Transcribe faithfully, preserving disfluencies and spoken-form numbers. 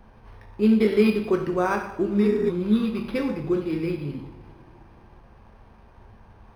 inde leydi Côte d'Ivoire ummirɓe ñiiɓe kewɗi gonɗi e leydi ndi